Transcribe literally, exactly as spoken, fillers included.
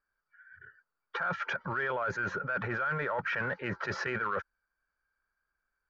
Taft realizes that his only option is to see the